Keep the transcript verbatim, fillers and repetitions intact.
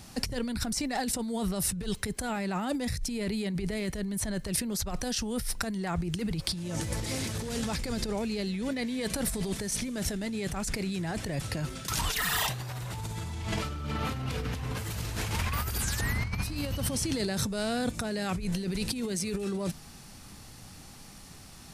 أكثر من خمسين ألف موظف بالقطاع العام اختياريا بداية من سنة ألفين وسبعة عشر وفقا للعبيد الأمريكية. والمحكمة العليا اليونانية ترفض تسليم ثمانية عسكريين أتراك. في تفاصيل الأخبار، قال عبيد الأمريكي وزير الوظيفة